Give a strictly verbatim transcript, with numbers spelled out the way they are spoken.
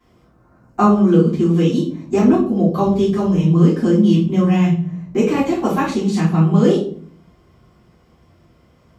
Ông Lữ Thiệu Vĩ, giám đốc của một công ty công nghệ mới khởi nghiệp nêu ra, để khai thác và phát triển sản phẩm mới,